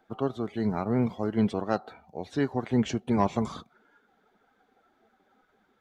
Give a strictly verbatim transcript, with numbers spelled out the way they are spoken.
дугаар зүйлийн арван хоёрын зургаад улсын их хурлын гишүүдийн олонх